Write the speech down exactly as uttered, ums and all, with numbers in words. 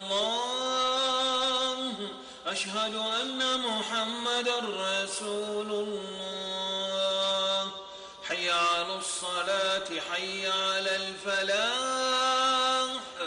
الله أشهد أن محمدا رسول الله حي على الصلاة حي على الفلاح